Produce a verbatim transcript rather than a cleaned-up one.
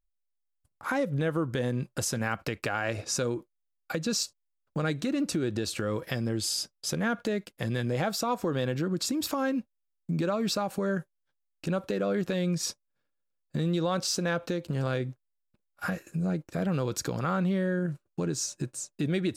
I have never been a Synaptic guy. So I just, when I get into a distro and there's Synaptic and then they have Software Manager, which seems fine. You can get all your software, you can update all your things. And then you launch Synaptic and you're like, I like, I don't know what's going on here. What is it's, it maybe it's